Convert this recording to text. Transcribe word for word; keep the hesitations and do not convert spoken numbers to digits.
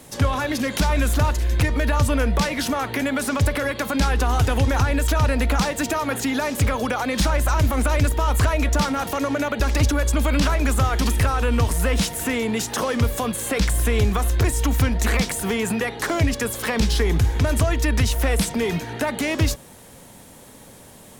Ja, heimlich ne kleine Slut, gib mir da so nen Beigeschmack in dem bisschen, was der Charakter von Alter hat. Da wurde mir eines klar, denn Dicker, als ich damals die Leinziger-Ruder an den scheiß Anfang seines Parts reingetan hat, vernommen aber dachte ich, du hättest nur für den Reim gesagt. Du bist gerade noch sechzehn, ich träume von Sexszenen. Was bist du für ein Dreckswesen, der König des Fremdschämen? Man sollte dich festnehmen, da gebe ich